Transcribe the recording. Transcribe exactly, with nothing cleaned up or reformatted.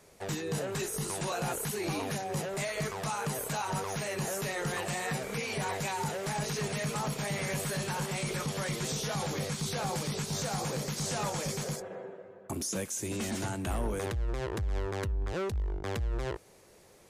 And this is what I see. Everybody stops and is staring at me. I got passion in my pants and I ain't afraid to show it. Show it, show it, show it. I'm sexy and I know it.